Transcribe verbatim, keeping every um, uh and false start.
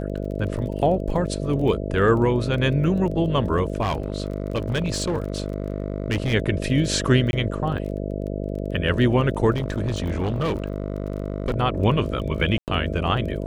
Then from all parts of the wood there arose an innumerable number of fowls, of many sorts, making a confused screaming and crying, and every one according to his usual note, but not one of them of any kind that I knew.